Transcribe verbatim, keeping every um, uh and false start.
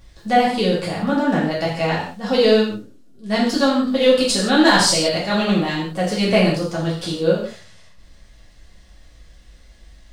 De neki ő kell. Mondom, nem érdekel. De hogy ő, nem tudom, hogy ő kicsit, nem, az se érdekel, mondjuk nem. Tehát, hogy én tényleg nem tudtam, hogy ki ő.